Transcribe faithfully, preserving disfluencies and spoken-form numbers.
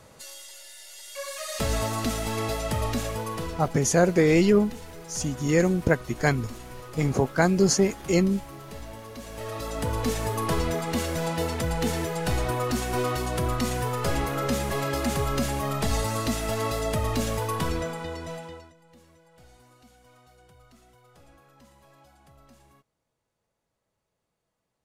A pesar de ello, siguieron practicando, enfocándose en